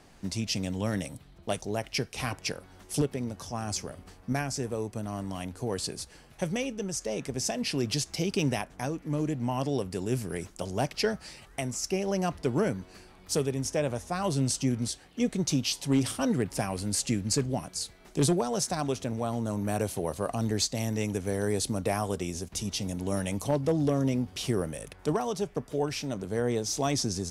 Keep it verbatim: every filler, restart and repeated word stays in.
in teaching and learning, like lecture capture, flipping the classroom, massive open online courses, have made the mistake of essentially just taking that outmoded model of delivery, the lecture, and scaling up the room so that instead of a thousand students, you can teach three hundred thousand students at once. There's a well-established and well-known metaphor for understanding the various modalities of teaching and learning called the learning pyramid. The relative proportion of the various slices is